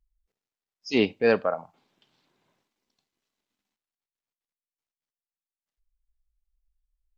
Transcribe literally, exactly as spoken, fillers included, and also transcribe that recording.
Sí, Pedro Páramo.